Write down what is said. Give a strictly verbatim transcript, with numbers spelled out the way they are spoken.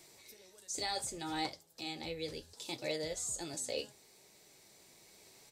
So now it's not, and I really can't wear this unless I